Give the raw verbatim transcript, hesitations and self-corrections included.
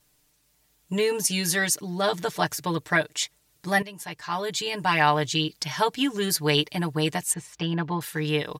Noom's users love the flexible approach, blending psychology and biology to help you lose weight in a way that's sustainable for you.